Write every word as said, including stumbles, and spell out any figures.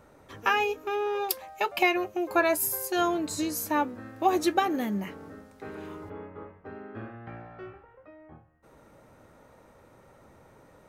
Ai, hum, eu quero um coração de sabor de banana.